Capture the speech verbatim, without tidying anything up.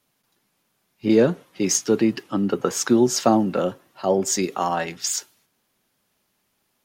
Here he studied under the school's founder Halsey Ives.